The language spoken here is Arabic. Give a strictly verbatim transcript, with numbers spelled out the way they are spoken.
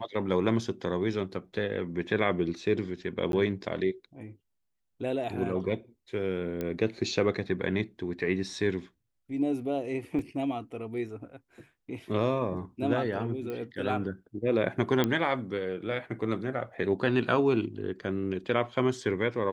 المضرب لو لمس الترابيزه انت بت... بتلعب السيرف تبقى ايوه بوينت عليك. ايوه. لا لا احنا ولو جت آه، جت في الشبكه تبقى نت وتعيد السيرف. في ناس بقى ايه بتنام على الترابيزه. اه بتنام لا على يا عم الترابيزه مفيش وهي الكلام بتلعب. ده، لا لا احنا كنا بنلعب لا احنا كنا بنلعب حلو، وكان الاول كان تلعب خمس سيرفات ورا